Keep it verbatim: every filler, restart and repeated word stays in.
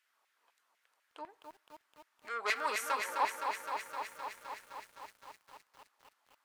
또? 너 외모 있어? 있어?